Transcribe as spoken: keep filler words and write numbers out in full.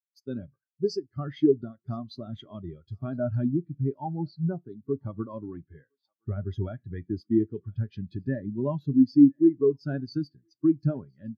than ever. Visit carshield.com slash audio to find out how you can pay almost nothing for covered auto repairs. Drivers who activate this vehicle protection today will also receive free roadside assistance, free towing, and